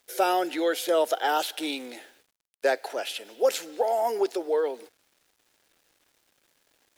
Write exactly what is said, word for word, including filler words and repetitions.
found yourself asking that question? What's wrong with the world?